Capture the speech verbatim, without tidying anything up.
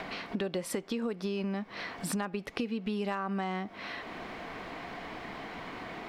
do deseti hodin. Z nabídky vybíráme